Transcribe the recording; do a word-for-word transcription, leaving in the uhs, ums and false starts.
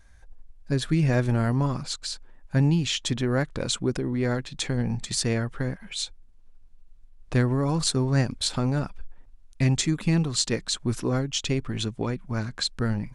as we have in our mosques a niche to direct us whither we are to turn to say our prayers. There were also lamps hung up, and two candlesticks with large tapers of white wax burning.